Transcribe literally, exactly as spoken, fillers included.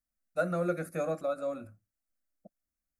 استنى اقول لك اختيارات لو عايز اقول لك.